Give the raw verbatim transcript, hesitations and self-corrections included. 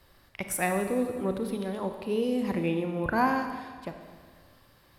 X L itu menurutku sinyalnya oke, harganya murah,